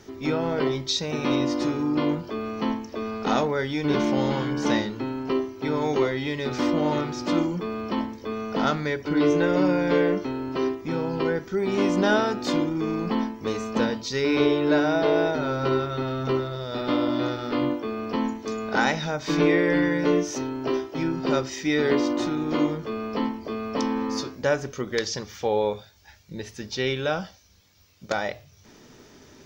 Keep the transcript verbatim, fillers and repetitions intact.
You're in chains too. I wear uniforms and you wear uniforms too. I'm a prisoner, you're a prisoner too, Mister Jailer. I have fears, you have fears too. So that's the progression for Mister Jailer. Bye.